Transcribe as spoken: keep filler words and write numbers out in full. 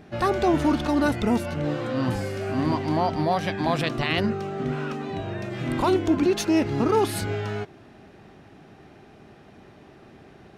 Tamtą furtką na wprost. Mo, mo, może, może ten? Koń publiczny rósł.